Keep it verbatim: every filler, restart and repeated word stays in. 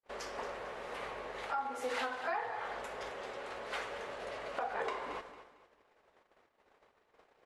अब इसे ढककर पकाएं।